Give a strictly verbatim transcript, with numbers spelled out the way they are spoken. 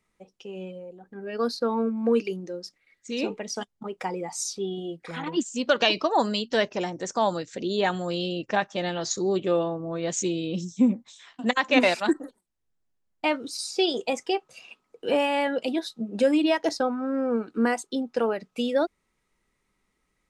Es que los noruegos son muy lindos, son ¿Sí? personas muy cálidas, sí, claro. Ay, sí, porque hay como un mito de que la gente es como muy fría, muy cada quien en lo suyo, muy así. Nada que ver, ¿no? Eh, sí, es que eh, ellos, yo diría que son más introvertidos